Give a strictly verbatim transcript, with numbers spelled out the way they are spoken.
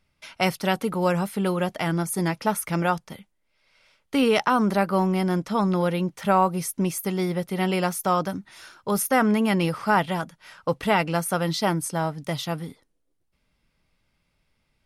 efter att igår ha förlorat en av sina klasskamrater. Det är andra gången en tonåring tragiskt mister livet i den lilla staden och stämningen är skärrad och präglas av en känsla av déjà vu.